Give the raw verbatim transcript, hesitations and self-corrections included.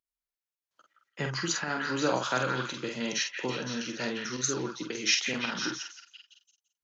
امروز هم روز آخر اردیبهشت پر انرژی ترین روز اردیبهشتی من بود.